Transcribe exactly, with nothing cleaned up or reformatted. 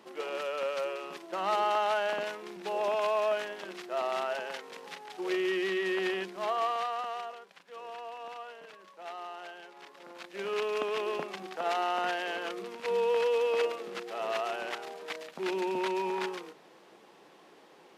Girl time, boy time, sweetheart, joy time, June time, moon time, moon.